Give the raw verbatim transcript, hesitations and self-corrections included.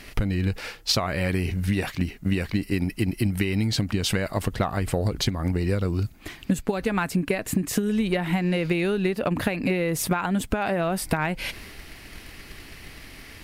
Pernille, så er det virkelig, virkelig en, en, en vending, som bliver svær at forklare i forhold til mange vælgere derude. Nu spurgte jeg Martin Geertsen tidligere, han vævede lidt omkring øh, svaret. Nu spørger jeg også dig.